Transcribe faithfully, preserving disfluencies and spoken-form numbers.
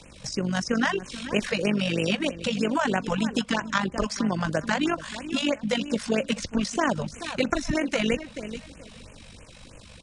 Nacional, F M L N, que llevó a la política al próximo mandatario y del que fue expulsado. El presidente electo